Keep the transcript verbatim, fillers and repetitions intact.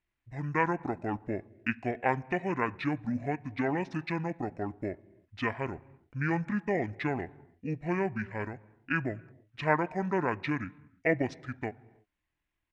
ଭଣ୍ଡାର ପ୍ରକଳ୍ପ ଏକ ଆନ୍ତଃରାଜ୍ୟ ବୃହତ୍ ଜଳସେଚନ ପ୍ରକଳ୍ପ ଯାହାର ନିୟନ୍ତ୍ରିତ ଅଞ୍ଚଳ ଉଭୟ ବିହାର ଏବଂ ଝାଡ଼ଖଣ୍ଡ ରାଜ୍ୟରେ ଅବସ୍ଥିତ।